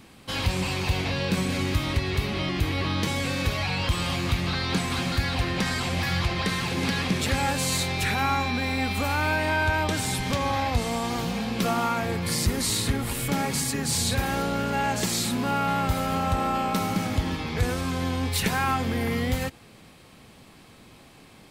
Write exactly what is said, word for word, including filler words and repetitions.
Just tell me why I was born, why exist to face this endless smile, and tell me